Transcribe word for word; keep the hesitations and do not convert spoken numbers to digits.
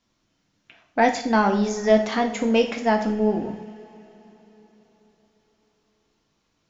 Right now is the time to make that move.